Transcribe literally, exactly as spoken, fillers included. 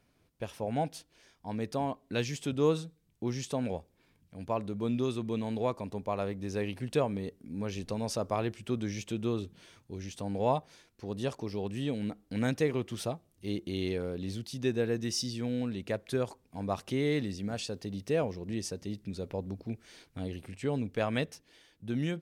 performante en mettant la juste dose au juste endroit. On parle de bonne dose au bon endroit quand on parle avec des agriculteurs, mais moi j'ai tendance à parler plutôt de juste dose au juste endroit pour dire qu'aujourd'hui on, on intègre tout ça et, et euh, les outils d'aide à la décision, les capteurs embarqués, les images satellitaires, aujourd'hui les satellites nous apportent beaucoup dans l'agriculture, nous permettent de mieux